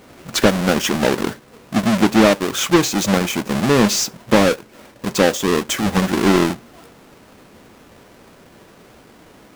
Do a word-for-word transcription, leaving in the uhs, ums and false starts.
It's got a nicer motor. You can get the Diablo Swiss is nicer than this, but it's also a two hundred or